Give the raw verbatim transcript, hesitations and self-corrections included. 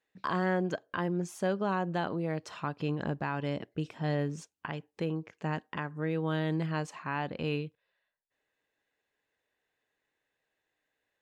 And I'm so glad that we are talking about it because I think that everyone has had a